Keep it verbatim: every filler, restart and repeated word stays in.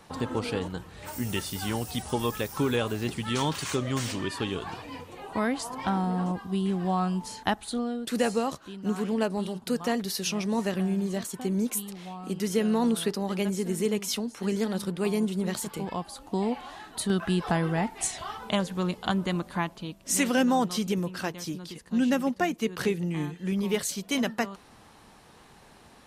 très prochaine. Une décision qui provoque la colère des étudiantes comme Yeonju et Soyeon. Tout d'abord, nous voulons l'abandon total de ce changement vers une université mixte. Et deuxièmement, nous souhaitons organiser des élections pour élire notre doyenne d'université. C'est vraiment antidémocratique. Nous n'avons pas été prévenus. L'université n'a pas